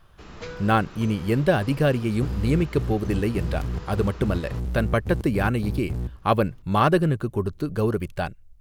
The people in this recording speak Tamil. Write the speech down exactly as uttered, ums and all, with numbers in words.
நான் இனி எந்த அதிகாரியையும் நியமிக்கப் போவதில்லை என்றான். அது மட்டுமல்ல, தன் பட்டத்து யானையையே அவன் மாதகனுக்குக் கொடுத்து கௌரவித்தான்.